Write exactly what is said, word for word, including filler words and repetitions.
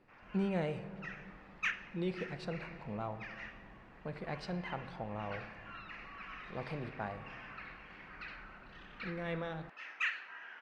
นี่ไงนี่คือแอคชั่นของเรามันคือแอคชั่นทำของเราเราแค่หนีไปง่ายมาก